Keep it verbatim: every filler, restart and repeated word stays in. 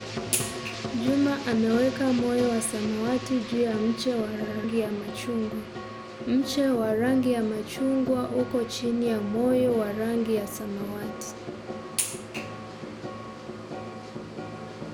Juma ameweka moyo wa samawati juu ya mche wa rangi ya machungwa. Mche wa rangi ya machungwa uko chini ya moyo wa rangi ya samawati.